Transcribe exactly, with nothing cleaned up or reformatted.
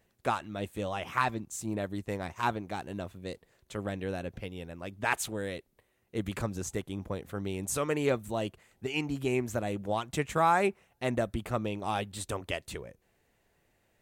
gotten my fill. I haven't seen everything. I haven't gotten enough of it to render that opinion. And like, that's where it, it becomes a sticking point for me. And so many of like the indie games that I want to try end up becoming, oh, I just don't get to it.